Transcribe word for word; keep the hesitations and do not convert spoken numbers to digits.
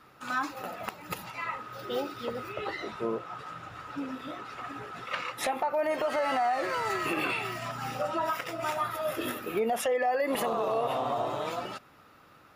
Ma. Thank you. Ito. Saan pa kunin po sa'yo, Nay? Malaki, malaki. Hindi na sa ilalim, isang buo.